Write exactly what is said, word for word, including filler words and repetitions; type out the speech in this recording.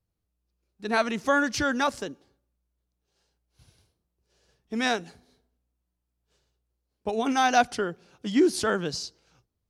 Didn't have any furniture, nothing. Amen. But one night after a youth service,